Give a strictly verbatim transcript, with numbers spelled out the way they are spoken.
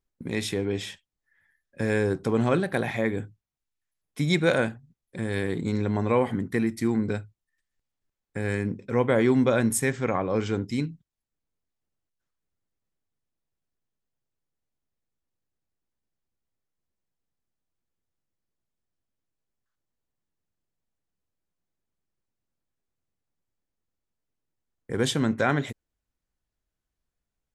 ماشي يا باشا. آه طب انا هقول لك على حاجة. تيجي بقى، آه يعني لما نروح من تالت يوم ده، آه رابع يوم بقى نسافر على الأرجنتين. يا باشا ما انت عامل